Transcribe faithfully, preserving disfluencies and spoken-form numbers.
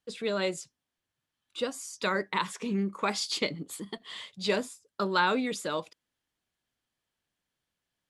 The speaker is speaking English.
Just realize, just start asking questions. Just allow yourself